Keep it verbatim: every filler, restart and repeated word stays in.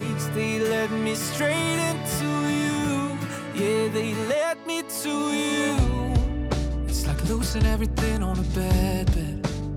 They led me straight into you. Yeah, they led me to you. It's like losing everything on a bed, bed.